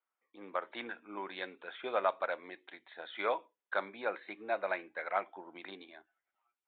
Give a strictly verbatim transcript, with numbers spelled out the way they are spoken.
Invertint l'orientació de la parametrització, canvia el signe de la integral curvilínia.